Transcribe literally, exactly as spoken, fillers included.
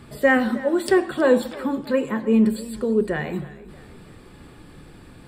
They're also closed promptly at the end of school day.